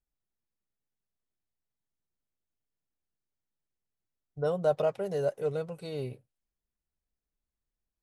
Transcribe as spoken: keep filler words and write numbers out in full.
Não dá pra aprender. Eu lembro que